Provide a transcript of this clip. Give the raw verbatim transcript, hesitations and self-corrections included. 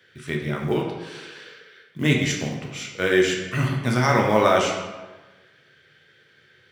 férjem volt, mégis fontos. És ez a három vallás